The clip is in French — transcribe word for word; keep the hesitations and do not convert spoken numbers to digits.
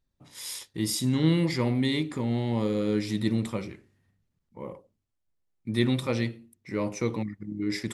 Et sinon, j'en mets quand euh, j'ai des longs trajets. Voilà. Des longs trajets. Genre, tu vois, quand je, je fais